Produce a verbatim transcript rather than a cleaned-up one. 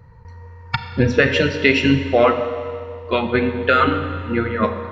Inspection Station, Fort Covington, New York.